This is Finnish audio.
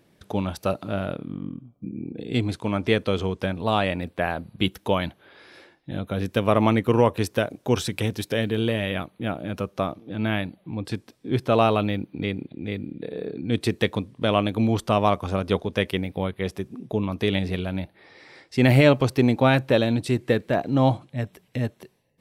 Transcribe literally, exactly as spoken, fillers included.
kunnasta äh, ihmiskunnan tietoisuuteen laajeni tämä Bitcoin, joka sitten varmaan niin ruokki sitä kurssikehitystä edelleen ja, ja, ja, tota, ja näin. Mutta sitten yhtä lailla niin, niin, niin, nyt sitten kun meillä on niin mustaa valkoisella, että joku teki niin oikeasti kunnon tilin sillä, niin siinä helposti niin ajattelee nyt sitten, että no, että et,